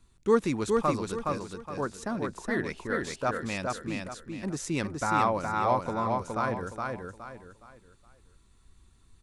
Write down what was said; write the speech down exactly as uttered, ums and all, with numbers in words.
Dorothy was Dorothy puzzled, was puzzled at this, for it sounded queer to hear a stuffed man speak, and to see him bow and walk along beside her.